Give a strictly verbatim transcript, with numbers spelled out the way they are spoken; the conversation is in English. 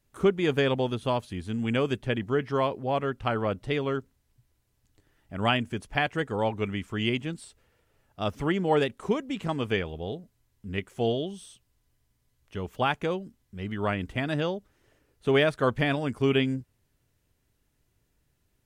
could be available this offseason. We know that Teddy Bridgewater, Tyrod Taylor, and Ryan Fitzpatrick are all going to be free agents. Uh, three more that could become available, Nick Foles, Joe Flacco, maybe Ryan Tannehill. So we ask our panel, including